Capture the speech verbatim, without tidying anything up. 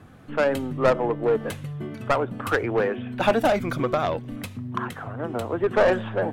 Same level of weirdness. That was pretty weird. How did that even come about? I can't remember. Was it for, it was